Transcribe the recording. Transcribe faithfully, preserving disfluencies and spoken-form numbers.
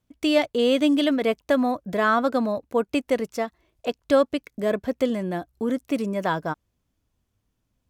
കണ്ടെത്തിയ ഏതെങ്കിലും രക്തമോ ദ്രാവകമോ പൊട്ടിത്തെറിച്ച എക്ടോപിക് ഗർഭത്തിൽ നിന്ന് ഉരുത്തിരിഞ്ഞതാകാം.